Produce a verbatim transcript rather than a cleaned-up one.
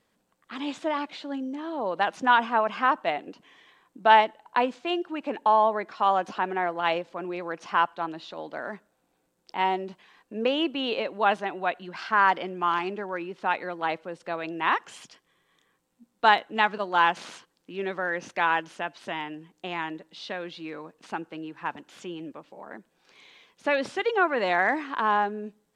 And I said, actually, no, that's not how it happened. But I think we can all recall a time in our life when we were tapped on the shoulder. And maybe it wasn't what you had in mind or where you thought your life was going next, but nevertheless, the universe, God, steps in and shows you something you haven't seen before. So I was sitting over there, um,